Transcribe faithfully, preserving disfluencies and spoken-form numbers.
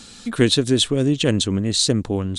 The secret of this worthy gentleman is simple and